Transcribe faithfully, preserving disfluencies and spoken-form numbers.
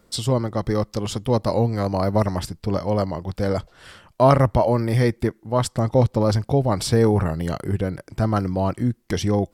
Suomen Cupin ottelussa tuota ongelmaa ei varmasti tule olemaan, kun teillä Arpa Onni heitti vastaan kohtalaisen kovan seuran ja yhden tämän maan ykkösjoukkueen